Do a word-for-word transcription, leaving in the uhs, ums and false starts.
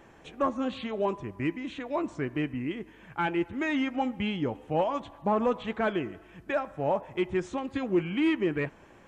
Doesn't she want a baby? She wants a baby, and it may even be your fault biologically. Therefore, it is something we live in the